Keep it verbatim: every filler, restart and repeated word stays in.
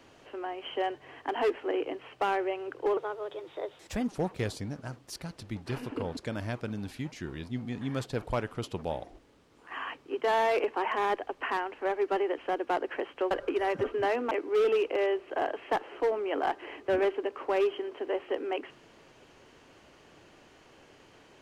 information and hopefully inspiring all of our audiences. Trend forecasting, that, that's got to be difficult. It's going to happen in the future. You, you must have quite a crystal ball. You know, if I had a pound for everybody that said about the crystal, you know, there's no, it really is a set formula. There is an equation to this. It makes